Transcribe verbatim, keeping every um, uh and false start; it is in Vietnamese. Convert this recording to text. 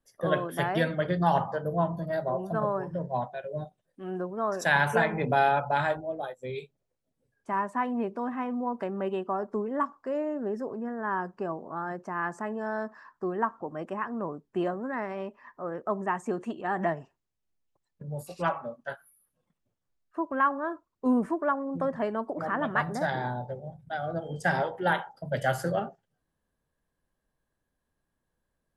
Tức là Ừ phải đấy, kiêng mấy cái ngọt đúng không? Tôi nghe bảo đúng không được rồi. uống đồ ngọt này đúng không? Ừ, đúng rồi, Trà xanh thì kiêng. bà bà hay mua loại gì? Trà xanh thì tôi hay mua cái mấy cái gói túi lọc ấy, ví dụ như là kiểu ờ, trà xanh ờ, túi lọc của mấy cái hãng nổi tiếng này, ở ông già siêu thị à, đầy. Tôi mua Phúc Long được không ta? Phúc Long á, ừ Phúc Long tôi thấy nó Phúc cũng khá Long là là mạnh quán đấy. trà đúng không? Nó là uống trà ướp lạnh không phải trà sữa.